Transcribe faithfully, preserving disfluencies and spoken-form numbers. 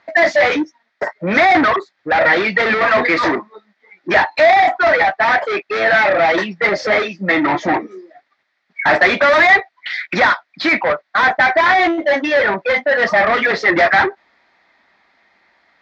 seis menos la raíz del uno, que es uno. Ya, esto de acá te queda raíz de seis menos uno. ¿Hasta ahí todo bien? Ya, chicos, ¿hasta acá entendieron que este desarrollo es el de acá?